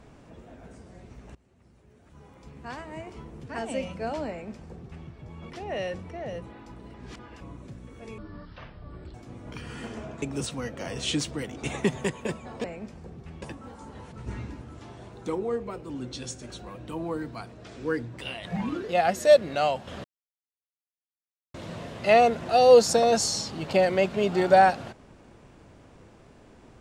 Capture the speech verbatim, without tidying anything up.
Hi. How's Hi. it going? Good, good. Make this work, guys. She's pretty. Don't worry about the logistics, bro. Don't worry about it. We're good. Yeah, I said no. And oh, sis, you can't make me do that.